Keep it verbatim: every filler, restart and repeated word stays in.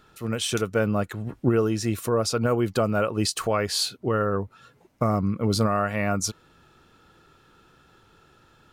when it should have been like real easy for us. I know we've done that at least twice where um, it was in our hands.